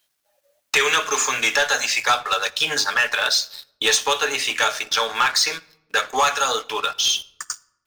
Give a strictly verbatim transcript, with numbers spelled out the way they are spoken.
Té una profunditat edificable de quinze metres i es pot edificar fins a un màxim de quatre altures.